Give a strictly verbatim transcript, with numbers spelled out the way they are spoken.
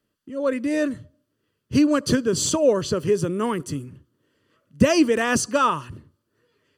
You know what he did? He went to the source of his anointing. David asked God.